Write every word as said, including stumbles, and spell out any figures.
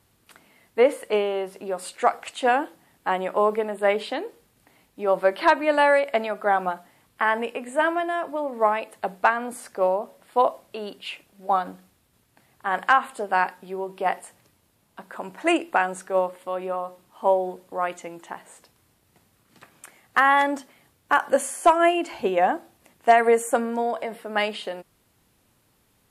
This is your structure and your organization, your vocabulary and your grammar. And the examiner will write a band score for each one. And after that, you will get a complete band score for your whole writing test. And at the side here, there is some more information.